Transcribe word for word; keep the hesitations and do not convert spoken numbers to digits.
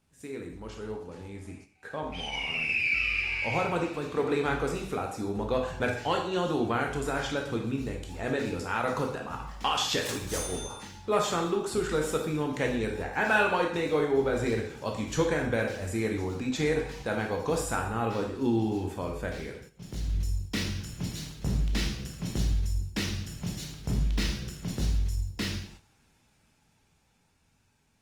Szélig mosolyogva nézi. Come on! A harmadik nagy problémánk az infláció maga, mert annyi adóváltozás lett, hogy mindenki emeli az árakat, de már azt se tudja hova. Lassan luxus lesz a finom kenyér, de emel majd még a jó vezér, aki sok ember ezért jól dicsér, te meg a kasszánál vagy ó, fal fehér.